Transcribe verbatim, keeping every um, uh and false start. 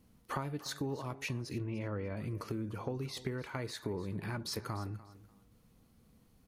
Private school options in the area include Holy Spirit High School in Absecon.